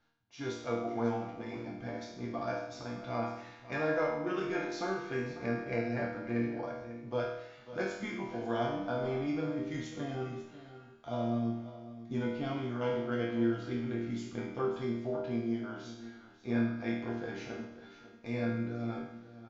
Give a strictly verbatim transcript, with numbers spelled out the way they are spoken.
just overwhelmed me and passed me by at the same time. And I got really good at surfing, and, and it happened anyway. But that's beautiful, right? I mean, even if you spend, um, you know, counting your undergrad years, even if you spend thirteen, fourteen years in a profession, and uh,